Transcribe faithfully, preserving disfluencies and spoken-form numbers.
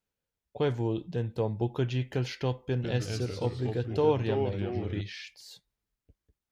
Quei vul denton buca dir ch'els stoppien esser obligatoriamein jurists.